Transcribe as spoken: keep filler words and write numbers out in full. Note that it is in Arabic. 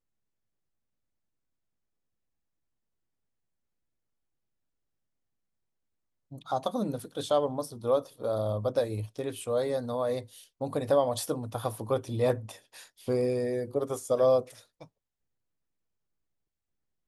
اعتقد ان فكر الشعب المصري دلوقتي آه، بدأ يختلف شوية، ان هو ايه ممكن يتابع ماتشات المنتخب في كرة اليد، في كرة الصالات.